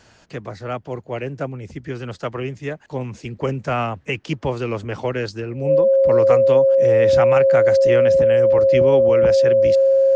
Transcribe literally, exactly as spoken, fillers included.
que pasará por cuarenta municipios de nuestra provincia con cincuenta equipos de los mejores del mundo. Por lo tanto, eh, esa marca Castellón Escenario Deportivo vuelve a ser vista.